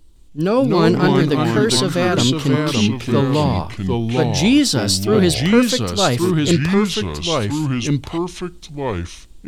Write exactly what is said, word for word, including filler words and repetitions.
No, no one, one under the under curse the of Adam curse can Adam keep the law. The law. But Jesus, through his perfect life, in perfect life, in perfect life,